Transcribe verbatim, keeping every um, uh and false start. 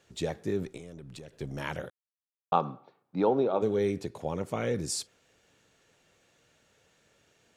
objective and objective matter. Um, the only other way to quantify it is